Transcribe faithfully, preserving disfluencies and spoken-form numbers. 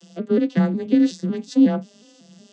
Bunları kendini geliştirmek için yap.